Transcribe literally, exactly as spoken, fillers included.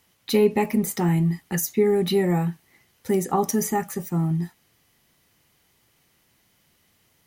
Jay Beckenstein, a Spyro Gyra, plays alto saxophone.